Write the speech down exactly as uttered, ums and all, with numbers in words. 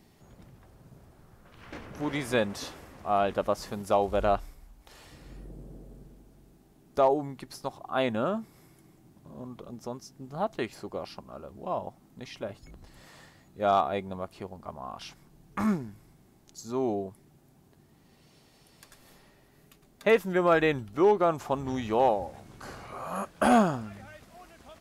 wo die sind. Alter, was für ein Sauwetter. Da oben gibt es noch eine. Und ansonsten hatte ich sogar schon alle. Wow, nicht schlecht. Ja, eigene Markierung am Arsch. So. Helfen wir mal den Bürgern von New York.